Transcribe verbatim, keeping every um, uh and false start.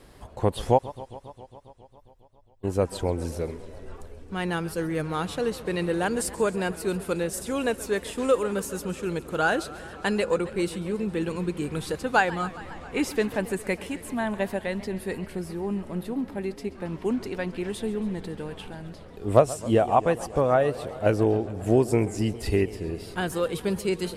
Kurz vor Organisation Sie sind. Mein Name ist Aria Marshall, ich bin in der Landeskoordination von der Schulnetzwerk Schule ohne Rassismus Schule mit Courage an der Europäischen Jugendbildung und Begegnungsstätte Weimar. Ich bin Franziska Kietzmann, Referentin für Inklusion und Jugendpolitik beim Bund Evangelischer Jugend Mitteldeutschland. Was ist Ihr Arbeitsbereich? Also wo sind Sie tätig? Also ich bin tätig